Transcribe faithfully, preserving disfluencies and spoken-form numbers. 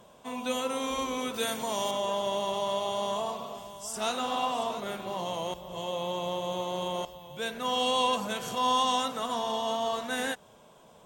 درود ما سلام ما به نوح خانان